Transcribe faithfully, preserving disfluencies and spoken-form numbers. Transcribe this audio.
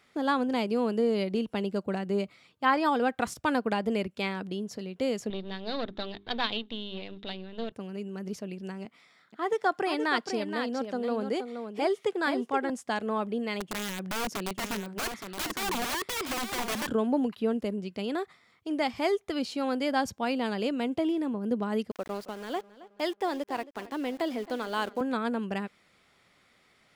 அதெல்லாம் வந்து நான் எதையும் வந்து டீல் பண்ணிக்கக்கூடாது, யாரையும் அவ்வளோவா ட்ரஸ்ட் பண்ணக்கூடாதுன்னு இருக்கேன் அப்படின்னு சொல்லிட்டு சொல்லியிருந்தாங்க ஒருத்தவங்க. அதான் ஐடி எம்ப்ளாயி வந்து ஒருத்தவங்க வந்து இந்த மாதிரி சொல்லியிருந்தாங்க. அதுக்கப்புறம் என்ன ஆச்சு அப்படின்னா இன்னொருத்தவங்களும் வந்து ஹெல்த்துக்கு நான் இம்பார்ட்டன்ஸ் தரணும் அப்படின்னு நினைக்கிறேன் அப்படின்னு சொல்லிட்டு சொன்னாங்க. ரொம்ப முக்கியம்னு தெரிஞ்சுக்கிட்டேன். ஏன்னா இந்த ஹெல்த் விஷயம் வந்து ஏதாவது ஸ்பாயில் ஆனாலே மென்டலி நம்ம வந்து பாதிக்கப்படுறோம். ஸோ அதனால ஹெல்த்தை வந்து கரெக்ட் பண்ணிட்டா மென்டல் ஹெல்த்தும் நல்லா இருக்கும்னு நான் நம்புறேன்.